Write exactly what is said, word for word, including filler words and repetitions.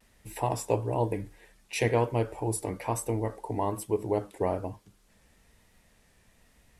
Faster browsing. Check out my post on custom web commands with WebDriver.